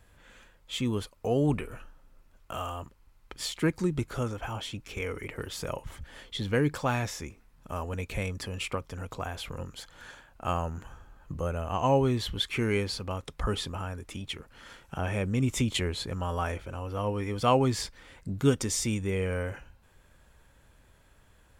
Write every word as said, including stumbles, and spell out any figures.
She was older, um, strictly because of how she carried herself. She was very classy uh, when it came to instructing her classrooms. Um, but uh, I always was curious about the person behind the teacher. I had many teachers in my life, and I was always it was always good to see their